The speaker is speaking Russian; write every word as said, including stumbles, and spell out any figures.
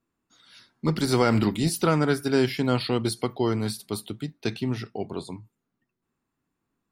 Мы призываем другие страны, разделяющие нашу обеспокоенность, поступить таким же образом.